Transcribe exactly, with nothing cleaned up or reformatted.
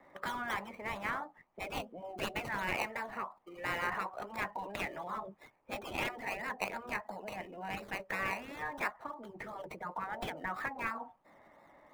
Con là như thế này nhá. Thế thì vì bây giờ em đang học là, là học âm nhạc cổ điển đúng không? Thế thì em thấy là cái âm nhạc cổ điển với, với cái nhạc pop bình thường thì nó có điểm nào khác nhau?